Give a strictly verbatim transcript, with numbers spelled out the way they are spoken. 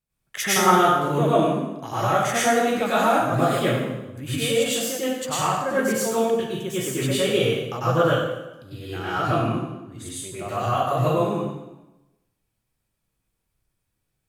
क्षणात् पूर्वम् आरक्षणलिपिकः मह्यं विशेषस्य छात्रडिस्कौण्ट् इत्यस्य विषये अवदत्, येनाहं विस्मितः अभवम्।